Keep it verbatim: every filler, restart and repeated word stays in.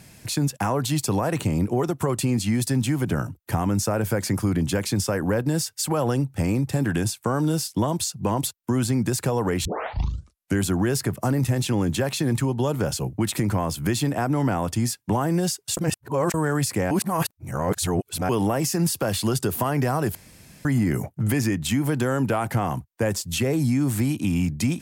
Allergies to lidocaine or the proteins used in Juvederm. Common side effects include injection site redness, swelling, pain, tenderness, firmness, lumps, bumps, bruising, discoloration. There's a risk of unintentional injection into a blood vessel, which can cause vision abnormalities, blindness, or temporary scab. A licensed specialist to find out if for you. Visit Juvederm dot com. That's J U V E D